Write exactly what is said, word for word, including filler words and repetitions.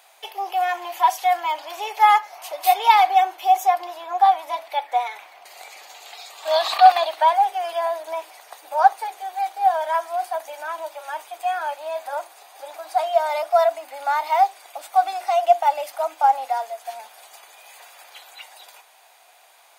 क्योंकि मैं अपनी फर्स्ट ईयर में बिजी था। तो चलिए अभी हम फिर से अपनी चीज़ों का विजिट करते हैं। दोस्तों मेरी पहले की वीडियोस में बहुत से चूहे थे और अब वो सब बीमार होकर मर चुके हैं और ये दो बिल्कुल सही है और एक और भी बीमार है, उसको भी दिखाएंगे। पहले इसको हम पानी डाल देते हैं।